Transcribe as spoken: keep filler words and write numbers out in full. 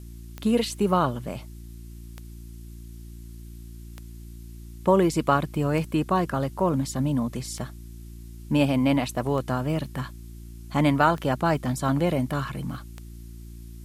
Kirsti Valve. Poliisipartio ehtii paikalle kolmessa minuutissa. Miehen nenästä vuotaa verta. Hänen valkea paitansa on veren tahrima.